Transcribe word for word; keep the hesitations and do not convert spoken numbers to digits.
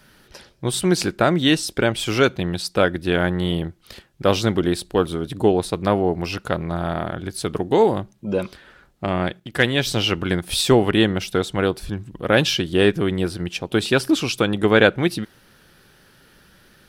Ну, в смысле, там есть прям сюжетные места, где они должны были использовать голос одного мужика на лице другого. Да. И, конечно же, блин, все время, что я смотрел этот фильм раньше, я этого не замечал. То есть я слышал, что они говорят, мы тебе